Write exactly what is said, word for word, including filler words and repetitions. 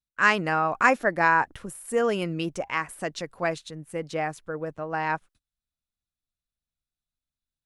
"I know, I forgot. 'Twas silly in me to ask such a question," said Jasper with a laugh.